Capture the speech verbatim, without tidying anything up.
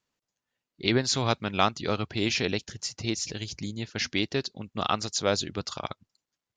Ebenso hat mein Land die europäische Elektrizitätsrichtlinie verspätet und nur ansatzweise übertragen.